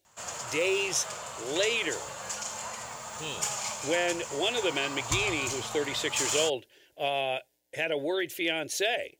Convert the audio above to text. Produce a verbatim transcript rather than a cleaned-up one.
Days later, hmm. when one of the men, McGeaney, who was thirty-six years old, uh, had a worried fiancée.